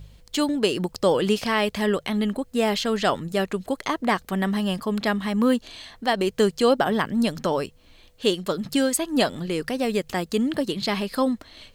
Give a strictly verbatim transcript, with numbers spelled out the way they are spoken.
Trung bị buộc tội ly khai theo luật an ninh quốc gia sâu rộng do Trung Quốc áp đặt vào năm hai nghìn không trăm hai mươi và bị từ chối bảo lãnh nhận tội. Hiện vẫn chưa xác nhận liệu các giao dịch tài chính có diễn ra hay không.